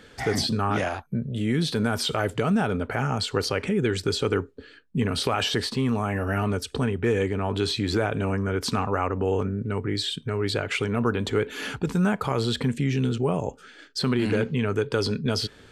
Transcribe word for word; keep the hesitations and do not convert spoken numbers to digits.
that's not yeah. used. And that's, I've done that in the past where it's like, hey, there's this other, you know, slash sixteen lying around that's plenty big, and I'll just use that knowing that it's not routable and nobody's, nobody's actually numbered into it. But then that causes confusion as well. Somebody mm-hmm. that, you know, that doesn't necessarily